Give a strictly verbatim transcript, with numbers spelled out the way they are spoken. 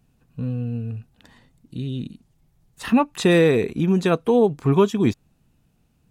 음, 이 산업체 이 문제가 또 불거지고 있습니다.